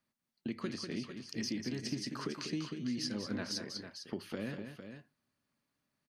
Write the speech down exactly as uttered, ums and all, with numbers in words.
Liquidity is the ability to quickly resell an asset for fair